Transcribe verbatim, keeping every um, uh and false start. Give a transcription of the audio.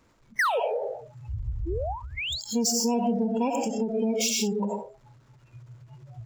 Расклады на карте по пять штук.